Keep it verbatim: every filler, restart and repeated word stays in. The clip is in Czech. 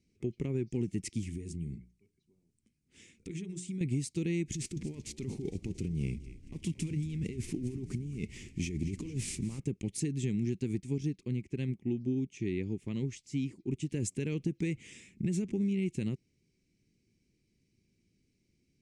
popravy politických vězňů. Takže musíme k historii přistupovat trochu opatrněji. A to tvrdím i v úvodu knihy, že kdykoliv máte pocit, že můžete vytvořit o některém klubu či jeho fanoušcích určité stereotypy, nezapomínejte na